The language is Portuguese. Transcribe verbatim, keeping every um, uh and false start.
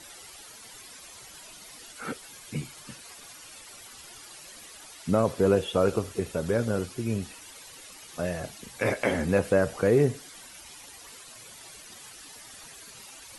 Não, pela história que eu fiquei sabendo, era o seguinte. É, nessa época aí,